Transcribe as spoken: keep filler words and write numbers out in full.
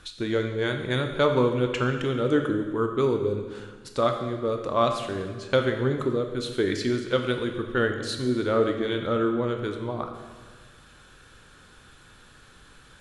asked the young man. Anna Pavlovna turned to another group where Bilibin was talking about the Austrians. Having wrinkled up his face, he was evidently preparing to smooth it out again and utter one of his mock